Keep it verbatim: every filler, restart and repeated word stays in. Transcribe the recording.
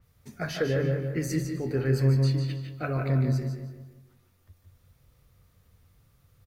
H L M hésite pour des raisons éthiques à l'organiser.